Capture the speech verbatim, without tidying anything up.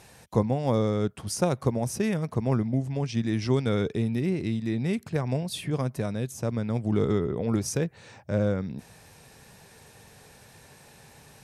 comment euh, tout ça a commencé, hein, comment le mouvement Gilets jaunes euh, est né, et il est né clairement sur Internet, ça maintenant vous le, euh, on le sait. Euh,